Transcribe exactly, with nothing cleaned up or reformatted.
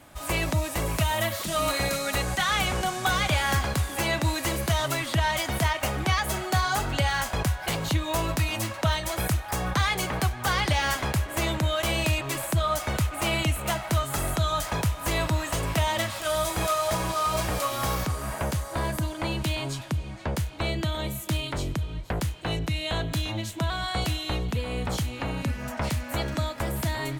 Где будет хорошо и улетаем на моря, где будем с тобой жариться, как мясо на углях. Хочу увидеть пальму, а не тополя, где море и песок, где из кокоса сок, где будет хорошо. Лазурный вечер, вино и свечи, и ты обнимешь мои плечи. Тепло касаний,